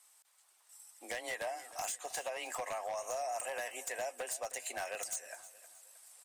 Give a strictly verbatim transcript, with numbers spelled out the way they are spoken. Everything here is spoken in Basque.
Gainera, askoz eraginkorragoa da harrera egitera beltz batekin agertzea.